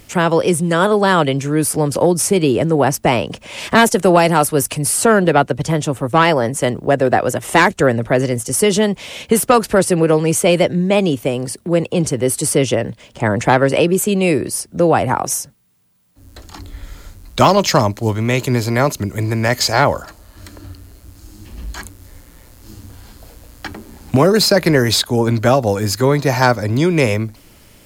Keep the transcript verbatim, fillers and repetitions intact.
Travel is not allowed in Jerusalem's Old City and the West Bank. Asked if the White House was concerned about the potential for violence and whether that was a factor in the president's decision, his spokesperson would only say that many things went into this decision. Karen Travers, A B C News, the White House. Donald Trump will be making his announcement in the next hour. Moira Secondary School in Belleville is going to have a new name